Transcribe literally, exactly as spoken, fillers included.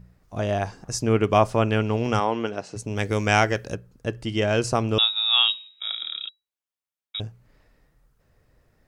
Og ja, altså nu er det bare for at nævne nogle navne, men altså sådan, man kan jo mærke, at, at, at de giver alle sammen noget.